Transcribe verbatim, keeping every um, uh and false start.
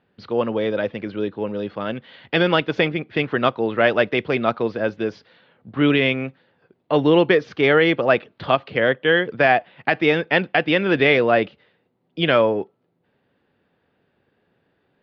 go in a way that I think is really cool and really fun. And then like the same thing, thing for Knuckles, right? Like they play Knuckles as this brooding, a little bit scary, but like tough character that at the end, end at the end of the day, like, you know,